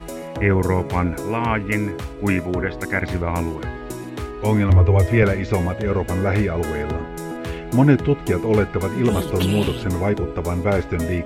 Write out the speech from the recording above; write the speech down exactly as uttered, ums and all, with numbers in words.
Euroopan laajin kuivuudesta kärsivä alue. Ongelmat ovat vielä isommat Euroopan lähialueilla. Monet tutkijat olettavat ilmastonmuutoksen vaikuttavan väestön liikkeelle.